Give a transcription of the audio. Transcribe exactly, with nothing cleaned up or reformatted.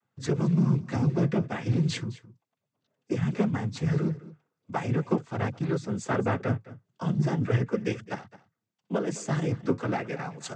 जब म गाउँबाट बाहिरिन्छु, यहाँका मान्छेहरू बाहिरको फराकिलो संसारबाट अनजान रहेको देख्दा मलाई साह्रै दुःख लागेर आउँछ।